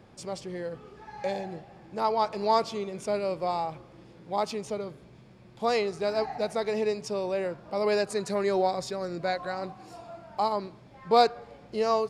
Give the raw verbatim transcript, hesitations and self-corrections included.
semester here, and not wa and watching instead of uh, watching instead of playing is that, that that's not going to hit it until later. By the way, that's Antonio Wallace yelling in the background. Um, but you know,